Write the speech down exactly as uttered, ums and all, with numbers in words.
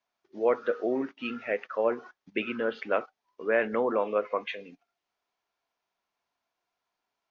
What the old king had called "beginner's luck" were no longer functioning.